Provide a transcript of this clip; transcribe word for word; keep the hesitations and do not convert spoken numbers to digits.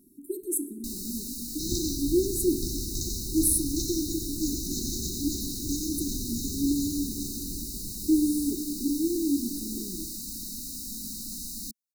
พุทธศักราชยี่สิบอุตสาหกรรมการผลิตและการจัดการคือเริ่มมีการ